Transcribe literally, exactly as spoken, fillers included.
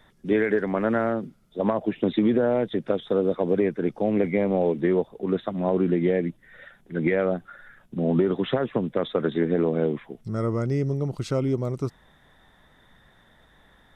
ډېر ډېر مننه. زما خوشنصیبي ده چې تاسو سره د خبرې اترې کوم لګیم او د ولسم اوري لګیاري لګیارا نو ډېر خوشاله شوم تاسو سره چې هلو هاو شو. مهرباني موږ هم خوشاله یو مانته